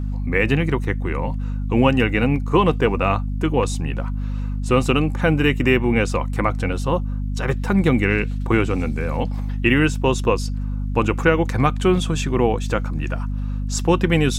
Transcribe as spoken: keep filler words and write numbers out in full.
매진을 기록했고요. 응원 열기는 그 어느 때보다 뜨거웠습니다. 선수는 팬들의 기대에 부응해서 개막전에서 짜릿한 경기를 보여줬는데요. 일요일 스포츠 버스, 먼저 프로야구 개막전 소식으로 시작합니다. 스포티비 뉴스